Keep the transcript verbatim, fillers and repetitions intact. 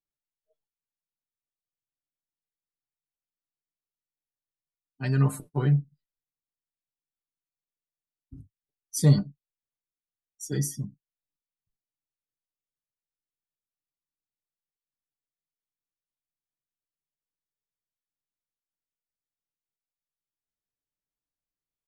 Ainda não foi? Sim, sei sim.